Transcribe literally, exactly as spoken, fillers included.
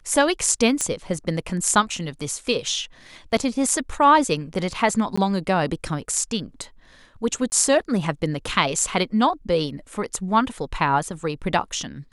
So extensive has been the consumption of this fish that it is surprising that it has not long ago become extinct, which would certainly have been the case had it not been for its wonderful powers of reproduction.